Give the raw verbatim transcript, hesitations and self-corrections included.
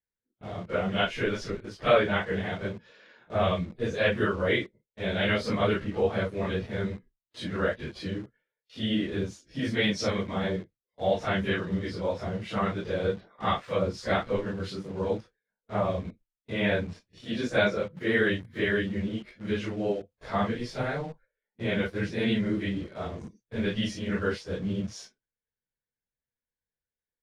uh, but I'm not sure this is probably not going to happen, um, is Edgar Wright. And I know some other people have wanted him to direct it too. He is, he's made some of my all-time favorite movies of all time, Shaun of the Dead, Hot Fuzz, Scott Pilgrim versus the World. Um, and he just has a very, very unique visual comedy style. And if there's any movie um, in the D C universe that needs